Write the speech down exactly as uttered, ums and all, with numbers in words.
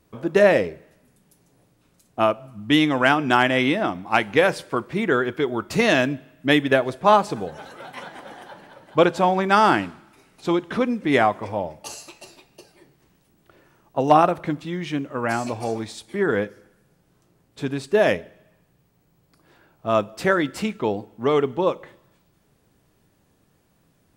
of the day. Uh, being around nine a.m. I guess for Peter, if it were ten, maybe that was possible. But it's only nine, so it couldn't be alcohol. A lot of confusion around the Holy Spirit to this day. Uh, Terry Teakle wrote a book